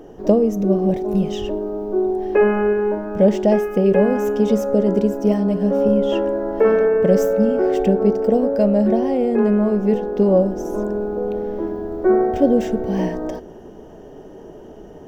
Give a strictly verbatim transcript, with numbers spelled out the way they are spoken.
то із двогортніш. Про щастя й розкіш із передріздвяних афіш, про сніг, що під кроками грає, немов віртуоз, про душу поета,